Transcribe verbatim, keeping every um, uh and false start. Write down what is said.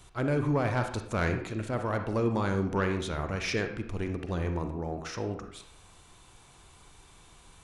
I know who I have to thank, and if ever I blow my own brains out, I shan't be putting the blame on the wrong shoulders.